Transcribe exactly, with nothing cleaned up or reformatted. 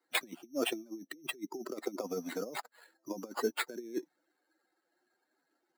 czyli Chiny osiągnęły pięć i pół procent wzrost wobec cztery